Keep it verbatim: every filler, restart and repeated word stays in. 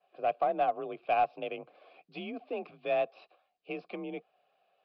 because I find that really fascinating. Do you think that his communication